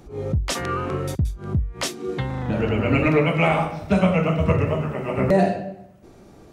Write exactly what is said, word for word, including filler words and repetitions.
Blah, blah, blah, blah, blah, blah, blah, blah, blah, blah, blah, blah, blah, blah. Yeah.